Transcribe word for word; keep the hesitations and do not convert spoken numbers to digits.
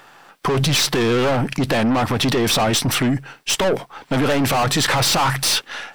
på de steder i Danmark, hvor de der F seksten fly står, når vi rent faktisk har sagt,